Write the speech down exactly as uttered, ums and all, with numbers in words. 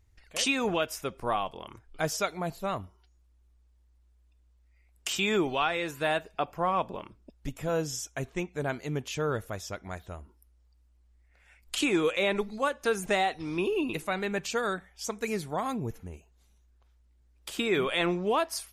Okay. Q, what's the problem? I suck my thumb. Q, why is that a problem? Because I think that I'm immature if I suck my thumb. Q, and what does that mean? If I'm immature, something is wrong with me. Q, and what's